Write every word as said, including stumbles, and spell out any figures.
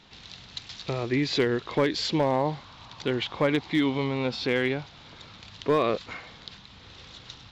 Uh, these are quite small. There's quite a few of them in this area, but